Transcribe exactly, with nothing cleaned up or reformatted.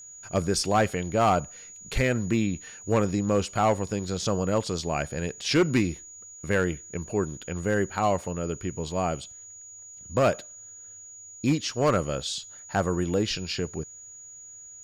of this life in God can be one of the most powerful things in someone else's life, and it should be very important and very powerful in other people's lives. But each one of us have a relationship with